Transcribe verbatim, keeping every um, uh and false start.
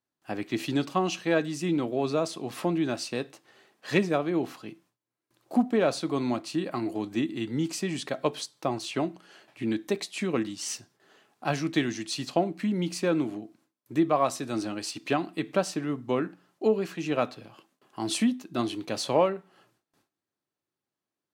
Avec les fines tranches, réalisez une rosace au fond d'une assiette, réservée au frais. Coupez la seconde moitié en gros dés et mixez jusqu'à obtention d'une texture lisse. Ajoutez le jus de citron, puis mixez à nouveau. Débarrassez dans un récipient et placez le bol au réfrigérateur. Ensuite, dans une casserole,